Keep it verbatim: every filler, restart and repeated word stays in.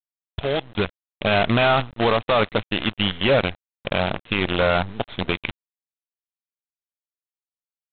podd eh, med våra starkaste idéer eh, till eh, Boxing Day.